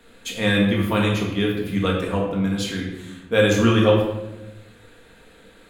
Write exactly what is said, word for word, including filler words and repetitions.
and give a financial gift if you'd like to help the ministry. That is really helpful.